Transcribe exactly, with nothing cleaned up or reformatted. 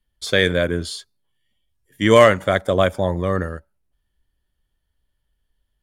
saying that is, if you are in fact a lifelong learner,